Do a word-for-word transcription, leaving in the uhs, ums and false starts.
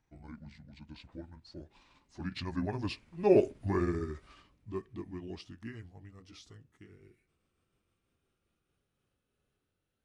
Well, it was, was a disappointment for, for each and every one of us. Not uh, that, that we lost the game. I mean, I just think uh,